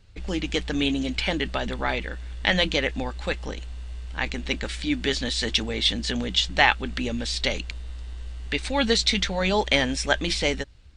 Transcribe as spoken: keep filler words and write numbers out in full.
quickly to get the meaning intended by the writer, and then get it more quickly. I can think of few business situations in which that would be a mistake. Before this tutorial ends, let me say that